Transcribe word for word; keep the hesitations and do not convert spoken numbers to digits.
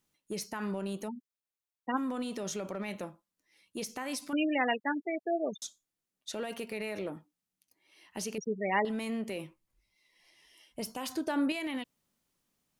Y es tan bonito, tan bonito, os lo prometo. Y está disponible al alcance de todos, solo hay que quererlo. Así que si realmente estás tú también en el